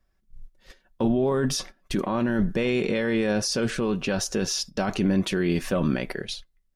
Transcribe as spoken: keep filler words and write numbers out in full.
Awards to honor Bay Area social justice documentary filmmakers.